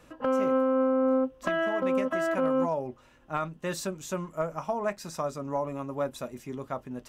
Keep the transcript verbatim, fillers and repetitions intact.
tip. It's important to get this kind of roll. Um, there's some, some uh, a whole exercise on rolling on the website if you look up in the